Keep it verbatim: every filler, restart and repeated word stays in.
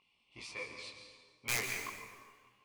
He says, "Mary,